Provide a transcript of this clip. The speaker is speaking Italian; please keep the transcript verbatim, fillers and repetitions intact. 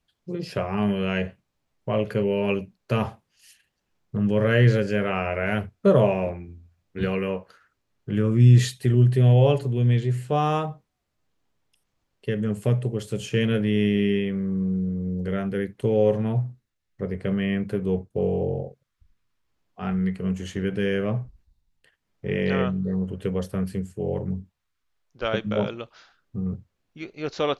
Diciamo, dai, qualche volta. Non vorrei esagerare, eh, però li ho, li ho- li ho visti l'ultima volta due mesi fa, che abbiamo fatto questa cena di mm, grande ritorno, praticamente dopo anni che non ci si vedeva e Ah, eravamo tutti abbastanza in forma. dai, Però, bello. mm, Io, io ho la